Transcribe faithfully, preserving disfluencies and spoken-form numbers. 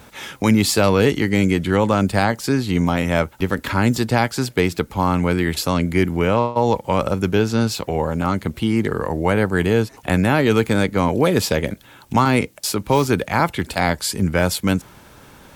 When you sell it, you're going to get drilled on taxes. You might have different kinds of taxes based upon whether you're selling goodwill of the business or a non-compete or, or whatever it is. And now you're looking at going, wait a second, my supposed after-tax investment,